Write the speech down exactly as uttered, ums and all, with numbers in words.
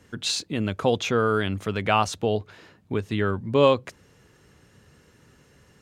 in the culture and for the gospel with your book.